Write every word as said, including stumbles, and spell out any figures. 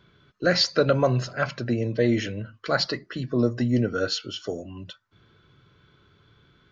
Less than a month after the invasion, Plastic People of the Universe was formed.